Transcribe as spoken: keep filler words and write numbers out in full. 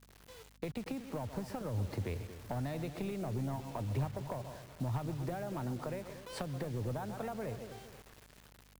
एटिकी professor रहुथिबे अनाय देखिली नवीन अध्यापक महाविद्यालय मानकरे सद्य योगदान कला बेले